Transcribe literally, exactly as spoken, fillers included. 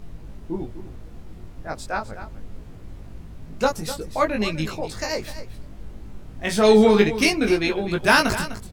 Oeh. Ja, het staat er. Dat is de ordening die God geeft. En zo horen de kinderen weer onderdanig te